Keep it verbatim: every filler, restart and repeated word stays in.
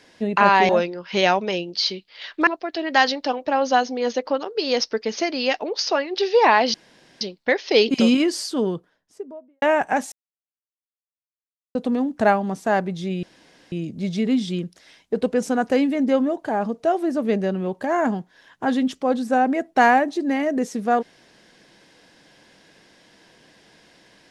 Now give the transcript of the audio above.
Eu ir pra Ai, Tóquio. sonho, realmente. Mas uma oportunidade, então, para usar as minhas economias, porque seria um sonho de viagem. Perfeito. Isso. Se bobear, assim, eu tomei um trauma, sabe, de, de, de dirigir. Eu tô pensando até em vender o meu carro. Talvez eu vendendo o meu carro, a gente pode usar a metade, né, desse valor